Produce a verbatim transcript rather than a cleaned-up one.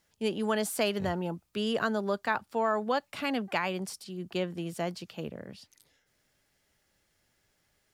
that you want to say to them, you know, be on the lookout for? What kind of guidance do you give these educators?